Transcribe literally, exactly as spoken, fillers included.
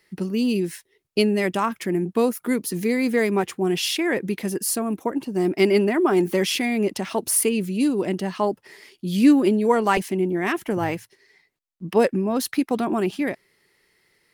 believe in their doctrine, and both groups very, very much want to share it because it's so important to them. And in their mind, they're sharing it to help save you and to help you in your life and in your afterlife. But most people don't want to hear it.